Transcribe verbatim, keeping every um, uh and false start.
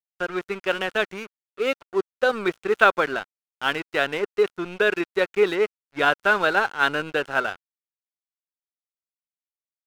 Servicing करण्यासाठी एक उत्तम मिस्त्री सापडला आणि त्याने ते सुंदररित्या केले याचा मला आनंद झाला.